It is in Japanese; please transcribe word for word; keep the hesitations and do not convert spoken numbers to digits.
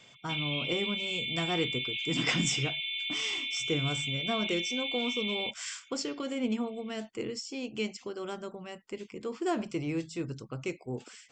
あの、英語に流れていくっていうような感じがしてますね。なので、うちの子もその、補習校でね、日本語もやってるし、現地校でオランダ語もやってるけど、普段見てる YouTube とか結構